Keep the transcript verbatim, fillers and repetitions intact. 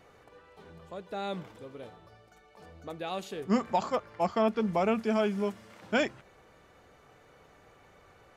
Choď tam, dobre. Mám ďalšie. Bacha, bacha na ten barel, ty hajzlo. Hej!